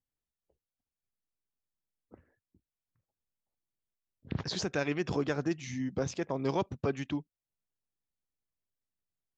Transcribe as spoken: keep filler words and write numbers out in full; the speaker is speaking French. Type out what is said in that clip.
Est-ce que ça t'est arrivé de regarder du basket en Europe ou pas du tout?